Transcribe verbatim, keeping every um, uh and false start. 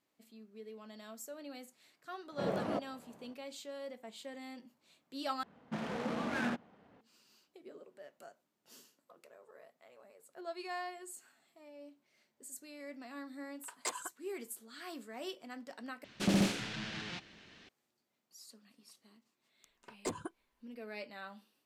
if you really want to know. So anyways, comment below, let me know if you think I should, if I shouldn't. Be on. Maybe a little bit, but I'll get over it. Anyways, I love you guys. Hey, this is weird. My arm hurts. It's weird. It's live, right? And I'm, I'm not gonna... So not used to that. Alright, I'm gonna go right now.